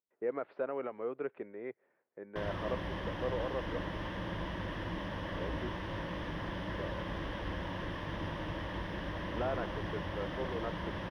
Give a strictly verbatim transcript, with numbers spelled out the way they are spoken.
يا اما في ثانوي لما يدرك ان ايه، ان خلاص مستقبله قرب يحصل. لا انا كنت في كله نفس